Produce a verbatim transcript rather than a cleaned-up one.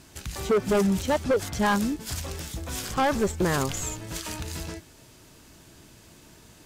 Chuột đồng chất bụng trắng. Harvest mouse.